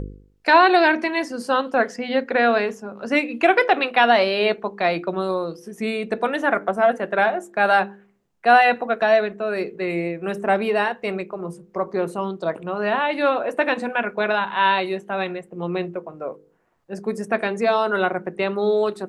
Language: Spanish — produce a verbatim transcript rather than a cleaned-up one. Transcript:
Cada lugar tiene su soundtrack, sí, yo creo eso. O sea, y creo que también cada época y como si, si te pones a repasar hacia atrás, cada, cada época, cada evento de, de nuestra vida tiene como su propio soundtrack, ¿no? De, ah, yo, esta canción me recuerda, ah, yo estaba en este momento cuando escuché esta canción o la repetía mucho.